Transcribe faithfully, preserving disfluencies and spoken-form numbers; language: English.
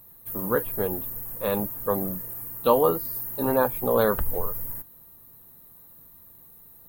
to Richmond and from Dulles International Airport.